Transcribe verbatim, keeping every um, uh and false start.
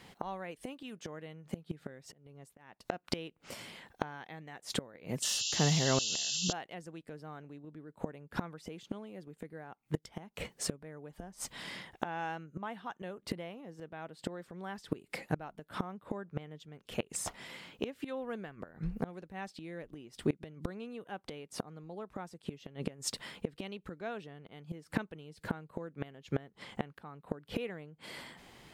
All right. Thank you, Jordan. Thank you for sending us that update uh, and that story. It's kind of harrowing there. But as the week goes on, we will be recording conversationally as we figure out the tech, so bear with us. Um, my hot note today is about a story from last week about the Concord management case. If you'll remember, over the past year at least, we've been bringing you updates on the Mueller prosecution against Evgeny Prigozhin and his companies, Concord Management and Concord Catering,